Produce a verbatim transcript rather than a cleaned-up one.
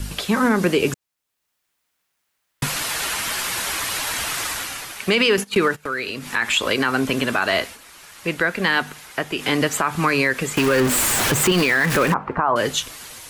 I can't remember the exact. Maybe it was two or three, actually, now that I'm thinking about it. We'd broken up at the end of sophomore year because he was a senior going off to college.